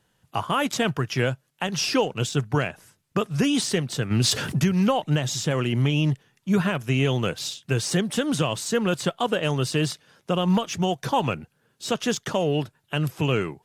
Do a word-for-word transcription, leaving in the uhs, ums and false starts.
a high temperature and shortness of breath. But these symptoms do not necessarily mean you have the illness. The symptoms are similar to other illnesses that are much more common, such as cold and flu.